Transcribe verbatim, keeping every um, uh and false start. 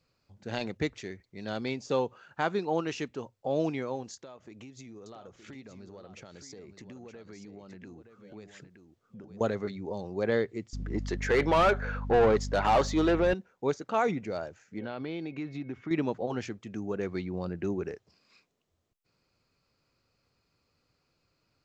to hang a picture. You know what I mean? So having ownership to own your own stuff, it gives you a lot of freedom, is what I'm trying to say, to do whatever you want to do with whatever you own, whether it's it's a trademark or it's the house you live in or it's the car you drive. You know what I mean? It gives you the freedom of ownership to do whatever you want to do with it.